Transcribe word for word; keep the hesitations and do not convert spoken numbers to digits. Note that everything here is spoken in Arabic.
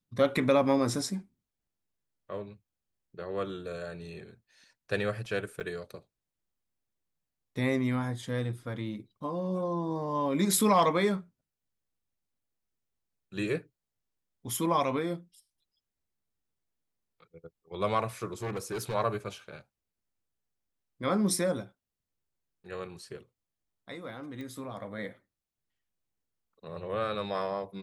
متأكد بيلعب معاهم أساسي؟ أو ده هو ال يعني تاني واحد شايل الفريق يعتبر. تاني واحد شايل الفريق، آه ليه أصول عربية؟ ليه إيه؟ أصول عربية؟ والله ما أعرفش الأصول، بس اسمه عربي فشخ يعني. جمال موسيالا. جمال موسيالا. أيوة يا عم، ليه أصول عربية. أنا أنا ما